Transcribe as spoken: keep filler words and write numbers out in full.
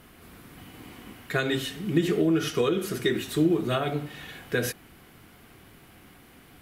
kann ich nicht ohne Stolz, das gebe ich zu, sagen, dass